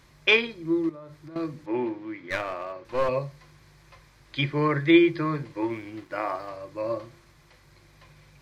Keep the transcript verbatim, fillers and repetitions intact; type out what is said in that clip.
Éjmulat bújjába, kifordított bundába,